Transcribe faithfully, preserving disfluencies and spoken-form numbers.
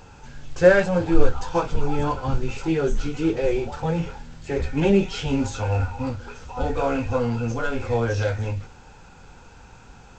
Today I just want to do a talking video on the Stihl G T A twenty-six mini chainsaw, or garden pony, whatever you call it exactly.